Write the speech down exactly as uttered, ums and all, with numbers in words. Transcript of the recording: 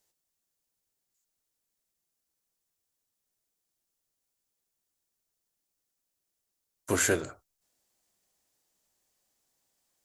不是的。